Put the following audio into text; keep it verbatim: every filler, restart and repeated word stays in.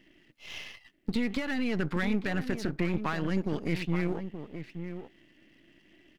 Do you get any of the brain benefits of being bilingual if you if you